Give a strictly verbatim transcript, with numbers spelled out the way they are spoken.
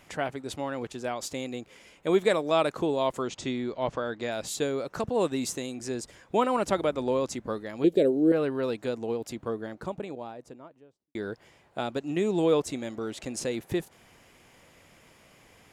traffic this morning, which is outstanding. And we've got a lot of cool offers to offer our guests. So a couple of these things is, one, I want to talk about the loyalty program. We've got a really, really good loyalty program company-wide, so not just here, uh, but new loyalty members can save fifty